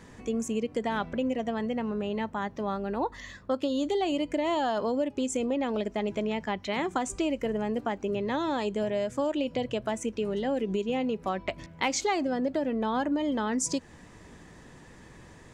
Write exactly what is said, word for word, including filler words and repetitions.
Things இருக்குதா அப்படிங்கிறத வந்து நம்ம மெயினாக பார்த்து வாங்கணும். ஓகே, இதில் இருக்கிற ஒவ்வொரு பீஸையுமே நான் உங்களுக்கு தனித்தனியாக காட்டுறேன். ஃபஸ்ட்டு இருக்கிறது வந்து பார்த்திங்கன்னா இது ஒரு ஃபோர் லிட்டர் கெப்பாசிட்டி உள்ள ஒரு பிரியாணி பாட்டு. ஆக்சுவலாக இது வந்துட்டு ஒரு நார்மல் நான்ஸ்டிக்